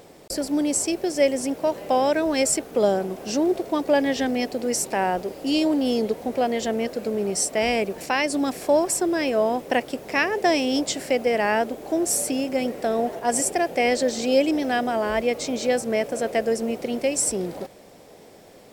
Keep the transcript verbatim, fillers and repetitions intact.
Os municípios eles incorporam esse plano junto com o planejamento do Estado e unindo com o planejamento do Ministério, faz uma força maior para que cada ente federado consiga então as estratégias de eliminar a malária e atingir as metas até dois mil e trinta e cinco.